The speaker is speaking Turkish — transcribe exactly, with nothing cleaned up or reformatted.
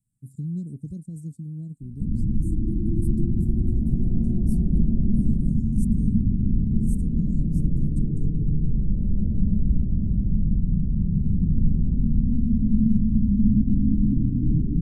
Filmler o kadar fazla film var ki biliyor musunuz? Konuştuğumuz böyle hatırlamadığımız falan. Böyle bir liste, liste falan yapsak gerçekten.